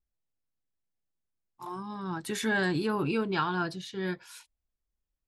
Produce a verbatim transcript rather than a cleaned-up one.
哦，就是又又聊了，就是